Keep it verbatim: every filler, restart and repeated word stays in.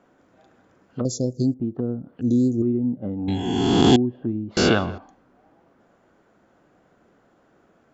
Lots of Pink Peter, Li Ruiyun and Hu Shui Xiao.